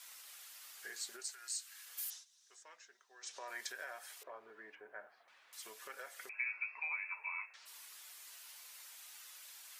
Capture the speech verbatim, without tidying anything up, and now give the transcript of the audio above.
Okay, so this is the function corresponding to f on the region F. So we'll put f